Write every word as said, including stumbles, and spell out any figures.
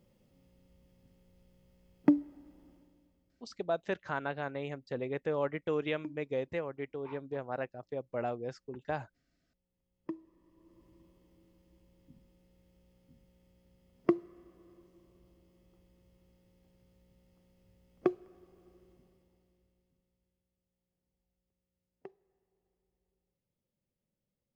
उसके बाद फिर खाना खाने ही हम चले गए थे, ऑडिटोरियम में गए थे। ऑडिटोरियम भी हमारा काफी अब बड़ा हो गया स्कूल का।